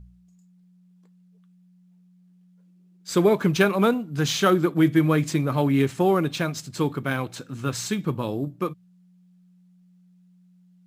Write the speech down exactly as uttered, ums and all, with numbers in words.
So welcome, gentlemen, the show that we've been waiting the whole year for, and a chance to talk about the Super Bowl. But